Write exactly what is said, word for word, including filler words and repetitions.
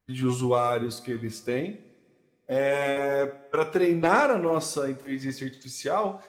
de usuários que eles têm, é, para treinar a nossa inteligência artificial